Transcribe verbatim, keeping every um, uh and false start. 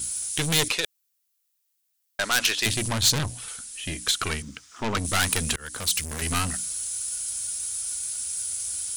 Give me a kiss. I am agitated myself, she exclaimed, falling back into her customary manner.